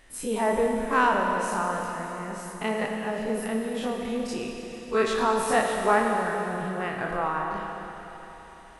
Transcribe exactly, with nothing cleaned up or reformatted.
He had been proud of his solitariness and of his unusual beauty, which caused such wonder when he went abroad.